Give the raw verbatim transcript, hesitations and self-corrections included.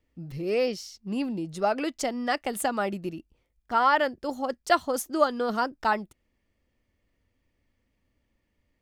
ಭೇಷ್! ನೀವ್ ನಿಜ್ವಾಗ್ಲೂ ಚೆನ್ನಾಗ್ ಕೆಲ್ಸ ಮಾಡಿದೀರಿ. ಕಾರಂತೂ ಹೊಚ್ಚ ಹೊಸ್ದು ಅನ್ನೋ ಹಾಗ್ ಕಾಣ್ತ್!